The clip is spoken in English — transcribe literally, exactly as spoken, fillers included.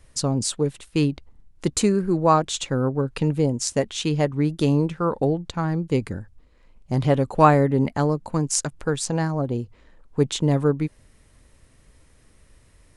on swift feet. The two who watched her were convinced that she had regained her old-time vigor and had acquired an eloquence of personality which never before